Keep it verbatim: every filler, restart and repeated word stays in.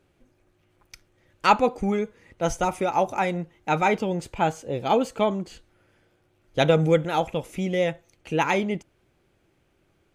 Aber cool, dass dafür auch ein Erweiterungspass äh, rauskommt. Ja, dann wurden auch noch viele kleine